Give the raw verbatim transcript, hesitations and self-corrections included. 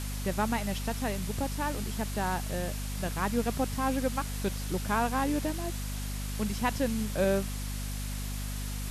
Der war mal in der Stadtteil in Wuppertal und ich habe da äh, eine Radioreportage gemacht für das Lokalradio damals. Und ich hatte einen äh,